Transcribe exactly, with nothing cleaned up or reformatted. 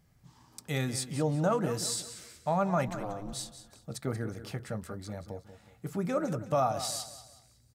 is you'll notice on my drums, let's go here to the kick drum, for example. If we go to the bus,